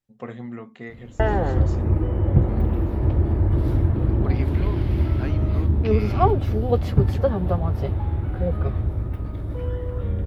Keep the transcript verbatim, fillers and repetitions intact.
Por ejemplo, ¿qué ejercicios hacen como tu familia? Por ejemplo, hay uno 야, 우리 que... 사람 죽은 거 치고 진짜 잠잠하지? 그러니까.